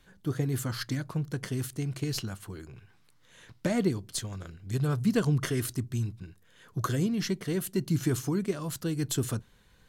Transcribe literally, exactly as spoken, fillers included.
durch eine Verstärkung der Kräfte im Kessel erfolgen. Beide Optionen würden aber wiederum Kräfte binden. Ukrainische Kräfte, die für Folgeaufträge zur Verteidigung